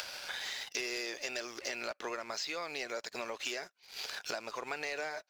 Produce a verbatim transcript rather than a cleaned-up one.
Eh, en, el, en la programación y en la tecnología, la mejor manera